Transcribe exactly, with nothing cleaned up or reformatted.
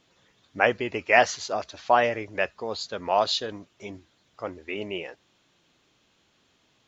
Maybe the gases after firing that caused the Martian inconvenience.